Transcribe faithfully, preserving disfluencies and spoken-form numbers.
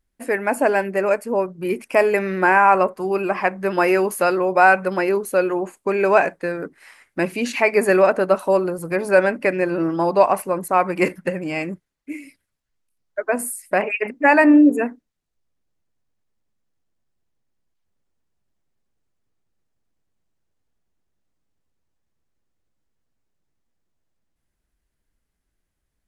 مثلا دلوقتي هو بيتكلم معاه على طول لحد ما يوصل وبعد ما يوصل وفي كل وقت. مفيش حاجة زي الوقت ده خالص، غير زمان كان الموضوع أصلا صعب جدا يعني. بس فهي دي فعلا ميزة.